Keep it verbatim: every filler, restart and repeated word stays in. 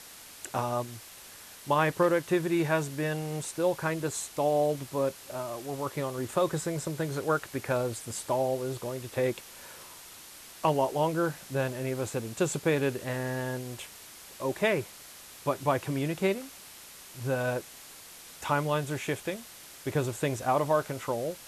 Um, my productivity has been still kind of stalled, but uh, we're working on refocusing some things at work because the stall is going to take a lot longer than any of us had anticipated, and okay. But by communicating that timelines are shifting because of things out of our control,